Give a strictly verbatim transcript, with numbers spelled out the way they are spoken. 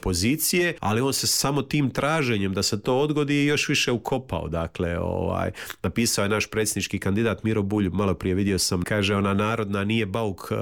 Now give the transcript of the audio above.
pozicije, ali on se samo tim traženjem da se to odgodi još više ukopao. Dakle, ovaj, napisao je naš predsjednički kandidat Miro Bulj, malo prije vidio sam, kaže ona narodna nije bauk